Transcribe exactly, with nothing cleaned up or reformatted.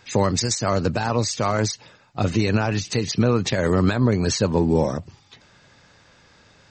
forms us are the battle stars of the United States military remembering the Civil War.